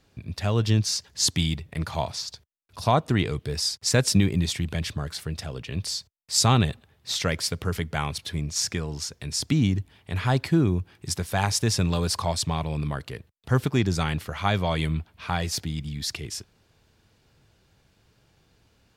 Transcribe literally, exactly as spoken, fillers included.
intelligence, speed, and cost. Claude three Opus sets new industry benchmarks for intelligence. Sonnet strikes the perfect balance between skills and speed. And Haiku is the fastest and lowest cost model in the market, perfectly designed for high volume, high speed use cases.